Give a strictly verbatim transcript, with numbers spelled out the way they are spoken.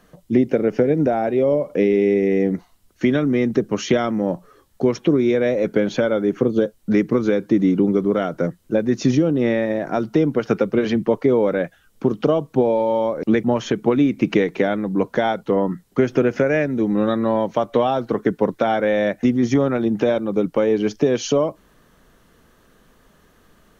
l'iter referendario e finalmente possiamo costruire e pensare a dei, proge- dei progetti di lunga durata. La decisione al tempo è stata presa in poche ore. Purtroppo le mosse politiche che hanno bloccato questo referendum non hanno fatto altro che portare divisione all'interno del paese stesso.